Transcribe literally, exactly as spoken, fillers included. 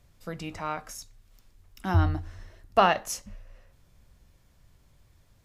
for detox. Um, but